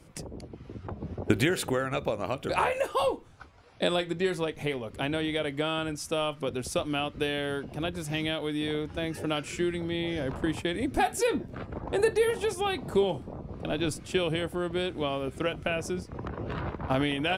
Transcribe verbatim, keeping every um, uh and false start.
The deer squaring up on the hunter. I know. And like the deer's like, hey, look, I know you got a gun and stuff, but there's something out there. Can I just hang out with you? Thanks for not shooting me. I appreciate it. He pets him. And the deer's just like, cool. Can I just chill here for a bit while the threat passes? I mean, that